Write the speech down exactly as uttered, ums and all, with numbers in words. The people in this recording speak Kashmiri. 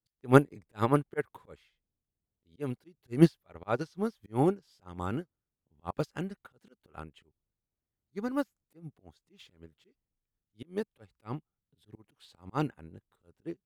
تِمن اقدامن پیٹھ خۄش یم تُہۍ دوٚیمس پروازس منٛز میون سامانہٕ واپس اننہٕ خٲطرٕ تُلان چھِو، یمن منٛز تم پونسہٕ تہ شٲمل چھ یم مےٚ تۄہہ تام ضرورتک سامان اننہٕ خٲطرٕ